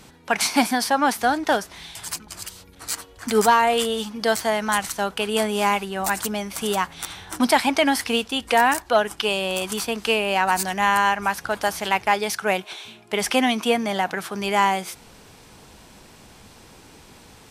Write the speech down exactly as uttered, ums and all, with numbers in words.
Porque no somos tontos. Dubái, doce de marzo, querido diario, aquí me decía... Mucha gente nos critica porque dicen que abandonar mascotas en la calle es cruel, pero es que no entienden la profundidad